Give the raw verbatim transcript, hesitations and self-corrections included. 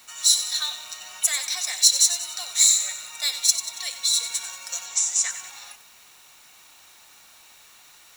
徐涛在开展学生运动时，带领学生队宣传革命思想。